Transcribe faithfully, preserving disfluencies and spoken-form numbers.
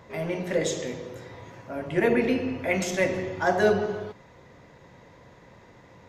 and in fresh state. Uh, durability and strength are the